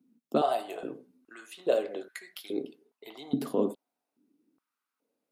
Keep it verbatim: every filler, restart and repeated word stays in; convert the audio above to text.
Par ailleurs, le village de Køking est limitrophe.